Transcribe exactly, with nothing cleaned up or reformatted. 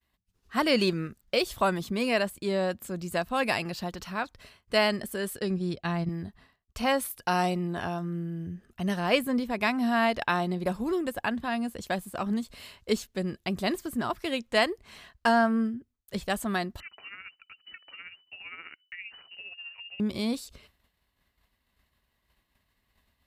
Hallo ihr Lieben, ich freue mich mega, dass ihr zu dieser Folge eingeschaltet habt, denn es ist irgendwie ein Test, ein, ähm, eine Reise in die Vergangenheit, eine Wiederholung des Anfanges, ich weiß es auch nicht. Ich bin ein kleines bisschen aufgeregt, denn ähm, ich lasse meinen P- ich